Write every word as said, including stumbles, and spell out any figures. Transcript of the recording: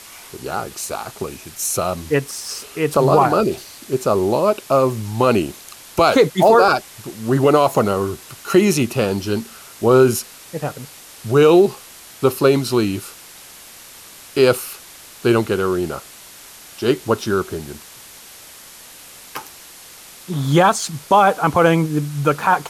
Yeah, exactly. It's um, it's it's, it's a lot wild. of money. It's a lot of money. But okay, before, all that, we went off on a crazy tangent. Was it happens? Will the Flames leave if they don't get Arena? Jake, what's your opinion? Yes, but I'm putting the, the ca-